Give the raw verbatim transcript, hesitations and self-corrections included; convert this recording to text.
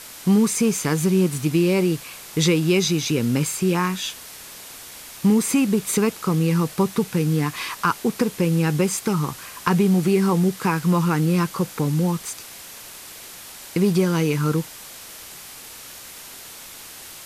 Musí sa zriecť viery, že Ježiš je Mesiáš. Musí byť svedkom jeho potupenia a utrpenia bez toho, aby mu v jeho mukách mohla nejako pomôcť. Videla jeho ruku.